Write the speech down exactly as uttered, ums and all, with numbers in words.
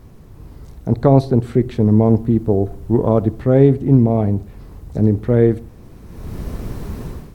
and constant friction among people who are depraved in mind and depraved